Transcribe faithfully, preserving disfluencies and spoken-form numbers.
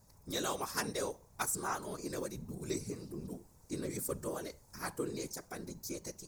nyalawma hande o asmano ina wadi dule hindundu ina wi fo dole ha tolni cappande jeetati